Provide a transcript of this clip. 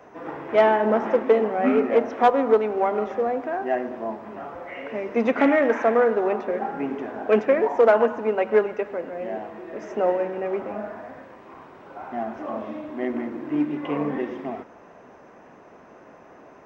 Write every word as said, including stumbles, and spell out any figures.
Yeah, it must have been, right? It's probably really warm in Sri Lanka? Yeah, it's warm. Yeah. Okay. Did you come here in the summer or in the winter? Winter. Winter? So that must have been like really different, right? Yeah. With snowing and everything. Yeah, so we, we, we came in the snow.